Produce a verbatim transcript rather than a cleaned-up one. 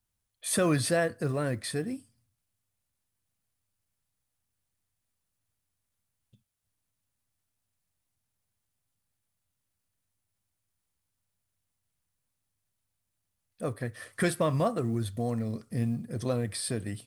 So is that Atlantic City? Okay, because my mother was born in Atlantic City.